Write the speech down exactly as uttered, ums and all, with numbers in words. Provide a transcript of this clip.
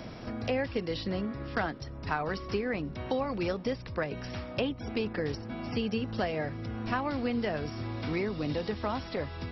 Air conditioning, front, power steering, four-wheel disc brakes, eight speakers, C D player, power windows, rear window defroster.